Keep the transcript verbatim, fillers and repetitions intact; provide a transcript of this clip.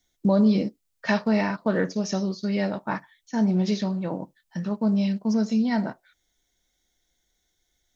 模拟开会啊，或者做小组作业的话，像你们这种有很多过年工作经验的，